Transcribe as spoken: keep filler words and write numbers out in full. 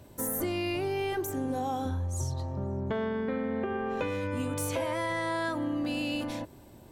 seems lost.